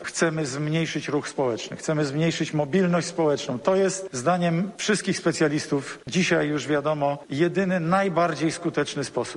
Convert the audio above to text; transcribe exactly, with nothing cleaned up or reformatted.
Chcemy zmniejszyć ruch społeczny, chcemy zmniejszyć mobilność społeczną. To jest, zdaniem wszystkich specjalistów, dzisiaj już wiadomo, jedyny, najbardziej skuteczny sposób.